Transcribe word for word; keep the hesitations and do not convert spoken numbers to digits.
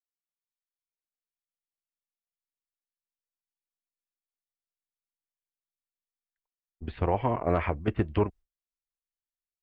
بصراحة انا حبيت الدور.